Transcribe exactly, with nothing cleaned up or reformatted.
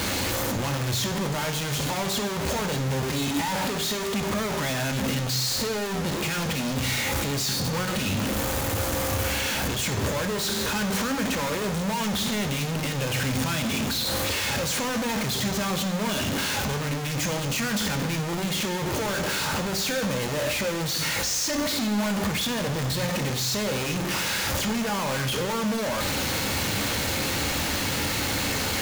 One of the supervisors also reported that the active safety program in Still County is working. This report is confirmatory of long-standing industry findings. As far back as two thousand one, Liberty Mutual Insurance Company released a report of a survey that shows sixty-one percent of executives say three dollars or more